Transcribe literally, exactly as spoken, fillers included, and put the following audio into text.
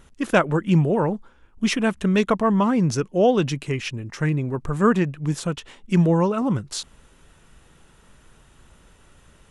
If that were immoral, we should have to make up our minds that all education and training were perverted with such immoral elements.